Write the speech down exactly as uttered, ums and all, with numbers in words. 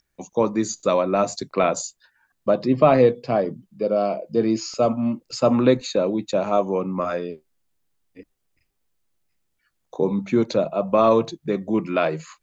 of course, this is our last class. But if I had time, there are there is some some lecture which I have on my computer about the good life.